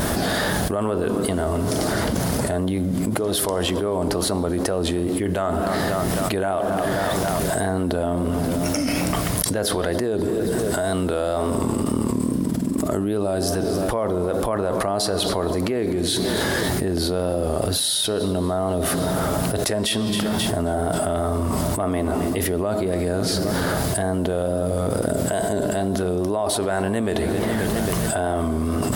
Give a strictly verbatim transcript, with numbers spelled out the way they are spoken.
run with it, you know, and, and you go as far as you go until somebody tells you you're done, get out. And um, that's what I did. And um, I realized that part of that part of that process, part of the gig, is is uh, a certain amount of attention, and uh, um, I mean, if you're lucky, I guess, and uh, and, and the loss of anonymity. Um,